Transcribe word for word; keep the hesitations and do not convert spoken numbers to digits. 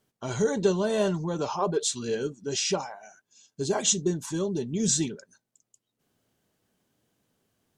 I heard the land where the hobbits live, the Shire, has actually been filmed in New Zealand.